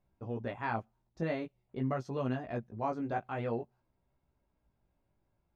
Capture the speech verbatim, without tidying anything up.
the hold they have today in Barcelona at wasm dot i o.